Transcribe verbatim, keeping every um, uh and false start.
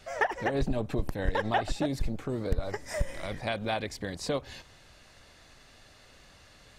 There is no poop fairy. My shoes can prove it. I've, I've had that experience. So